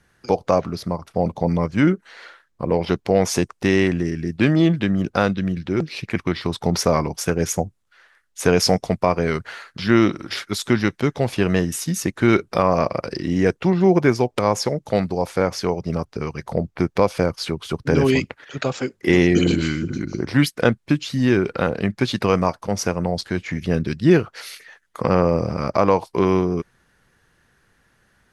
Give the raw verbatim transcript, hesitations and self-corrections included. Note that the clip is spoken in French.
portable, le smartphone qu'on a vu. Alors, je pense que c'était les, les deux mille, deux mille un, deux mille deux, c'est quelque chose comme ça. Alors, c'est récent. C'est récent comparé à eux. Je, je- ce que je peux confirmer ici, c'est que euh, il y a toujours des opérations qu'on doit faire sur ordinateur et qu'on ne peut pas faire sur, sur téléphone. Oui, tout à fait. Et euh, juste un petit, euh, un- une petite remarque concernant ce que tu viens de dire. Euh, alors, euh,